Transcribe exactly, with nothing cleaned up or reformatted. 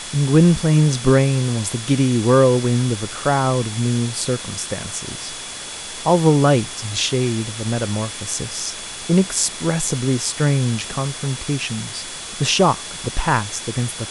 In Gwynplaine's brain was the giddy whirlwind of a crowd of new circumstances, all the light and shade of a metamorphosis, inexpressibly strange confrontations, the shock of the past against the